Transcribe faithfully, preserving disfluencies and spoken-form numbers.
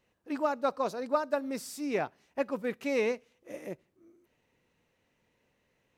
Riguardo a cosa? Riguardo al Messia. Ecco perché eh,